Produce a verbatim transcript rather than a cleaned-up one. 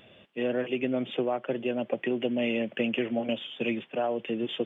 ir lyginant su vakar diena papildomai penki žmonės užsiregistravo tai viso